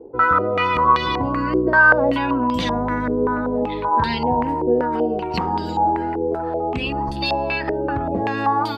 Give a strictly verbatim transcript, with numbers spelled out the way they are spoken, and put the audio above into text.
നിന്ദാനം ഞാൻ അനുഭവിച്ചു നിൻ സ്നേഹം ഞാൻ